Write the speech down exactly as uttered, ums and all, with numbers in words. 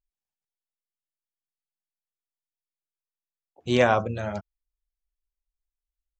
Iya, benar.